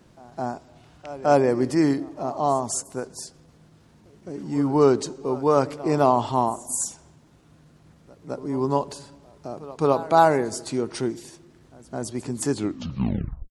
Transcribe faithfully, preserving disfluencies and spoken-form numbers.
uh, earlier, we do uh, ask that you would uh, work in our hearts, that we will not uh, put up barriers to your truth as we consider it.